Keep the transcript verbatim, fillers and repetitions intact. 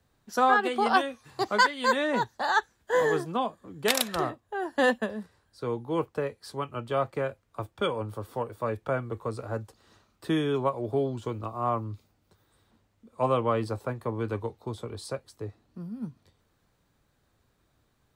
So I'll get Potter. you new. I'll get you new. I was not getting that. So Gore-Tex winter jacket. I've put it on for forty-five pounds because it had two little holes on the arm. Otherwise, I think I would have got closer to sixty. Mm-hmm.